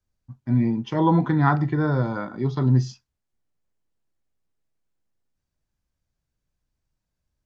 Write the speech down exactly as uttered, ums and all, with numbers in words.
يعني ان شاء الله ممكن يعدي كده، يوصل لميسي.